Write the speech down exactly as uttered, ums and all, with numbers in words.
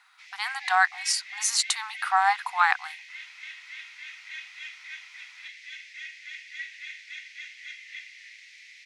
But in the darkness, Missus Toomey cried quietly.